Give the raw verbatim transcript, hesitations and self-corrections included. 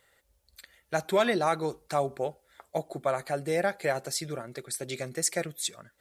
L'attuale lago Taupo occupa la caldera creatasi durante questa gigantesca eruzione.